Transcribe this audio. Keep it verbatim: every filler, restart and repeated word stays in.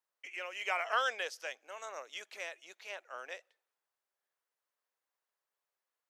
you know, you got to earn this thing. No, no, no. You can't, you can't earn it.